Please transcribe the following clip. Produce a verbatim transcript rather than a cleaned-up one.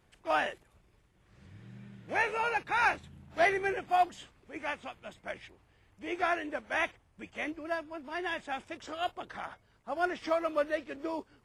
Go ahead. Where's all the cars? Wait a minute, folks. We got something special. We got in the back. We can't do that one. Why not? I'll fix her up a car. I want to show them what they can do